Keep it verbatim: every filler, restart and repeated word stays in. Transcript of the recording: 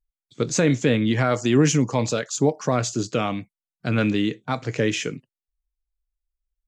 But the same thing, you have the original context, what Christ has done, and then the application.